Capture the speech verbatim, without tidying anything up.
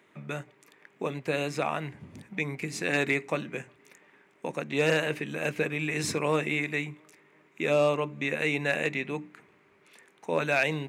وامتاز عنه بانكسار قلبه. وقد جاء في الأثر الإسرائيلي: يا رب أين أجدك؟ قال: عند